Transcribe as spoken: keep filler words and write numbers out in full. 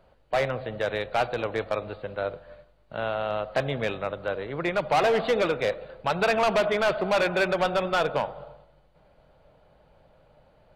பயணம் செஞ்சாரு, காத்துல அப்படியே பறந்து சென்றார், தண்ணி மேல் நடந்தாரு. இப்படின்னா பல விஷயங்கள் இருக்கு. மந்திரங்கள்லாம் பாத்தீங்கன்னா சும்மா ரெண்டு ரெண்டு மந்திரம் தான் இருக்கும்.